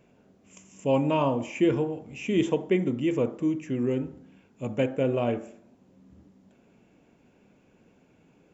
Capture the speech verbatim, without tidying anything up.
for now she she is hoping to give her two children a better life